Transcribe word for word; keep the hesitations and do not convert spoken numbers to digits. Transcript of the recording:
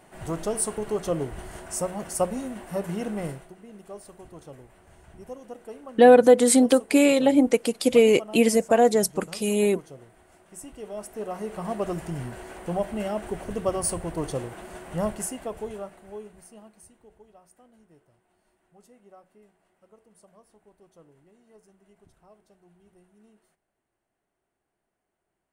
जो चल सको तो चलो, सब सभी है भीड़ में, तुम भी निकल सको तो चलो, इधर उधर कई La मंजिलें, verdad, yo चल siento सको तो que la चलो, gente que सफर quiere बनाने irse हैं para allá साथी, es जो ढल सको तो porque चलो, किसी के वास्ते राहें कहाँ बदलती हैं, तुम अपने आप को खुद बदल सको तो चलो, यहाँ किसी का कोई रा, कोई यहाँ किसी को कोई रास्ता नहीं देता, मुझे गिरा के अगर तुम संभल सको तो चलो, यही है जिंदगी, कुछ खाब चंद उम्मीद है इन्हीं